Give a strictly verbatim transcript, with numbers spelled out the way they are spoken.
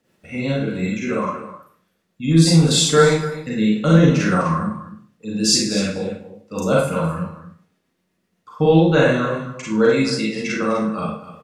hand or the injured arm. Using the strength in the uninjured arm, in this example, the left arm, pull down to raise the injured arm up.